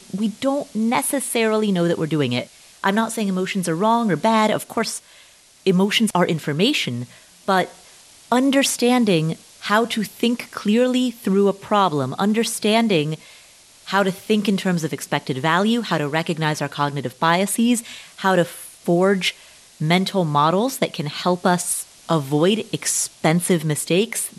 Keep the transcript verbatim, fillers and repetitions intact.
we don't necessarily know that we're doing it. I'm not saying emotions are wrong or bad. Of course, emotions are information, but understanding how to think clearly through a problem, understanding how to think in terms of expected value, how to recognize our cognitive biases, how to forge mental models that can help us avoid expensive mistakes.